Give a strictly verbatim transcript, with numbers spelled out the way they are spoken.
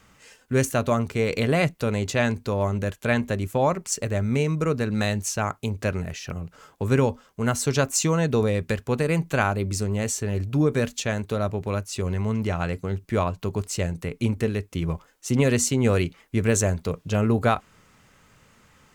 Lui è stato anche eletto nei cento under trenta di Forbes ed è membro del Mensa International, ovvero un'associazione dove per poter entrare bisogna essere nel due per cento della popolazione mondiale con il più alto quoziente intellettivo. Signore e signori, vi presento Gianluca